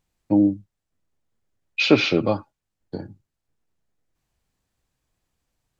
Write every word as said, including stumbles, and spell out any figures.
嗯，事实吧。对。